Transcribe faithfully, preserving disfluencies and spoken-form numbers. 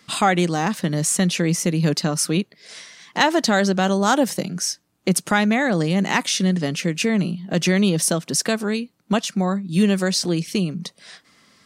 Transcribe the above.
hearty laugh in a Century City Hotel suite. Avatar is about a lot of things. It's primarily an action-adventure journey, a journey of self-discovery, much more universally themed.